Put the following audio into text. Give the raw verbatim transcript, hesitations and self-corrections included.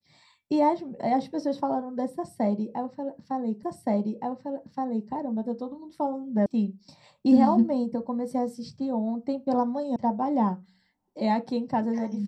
E as, as pessoas falaram dessa série. Aí eu fal- falei, que série? Aí eu fal- falei, caramba, tá todo mundo falando dessa. E realmente, eu comecei a assistir ontem pela manhã, trabalhar. É, aqui em casa já é